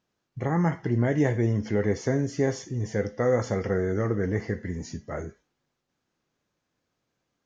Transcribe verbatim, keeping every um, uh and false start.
Ramas primarias de inflorescencias insertadas alrededor del eje principal.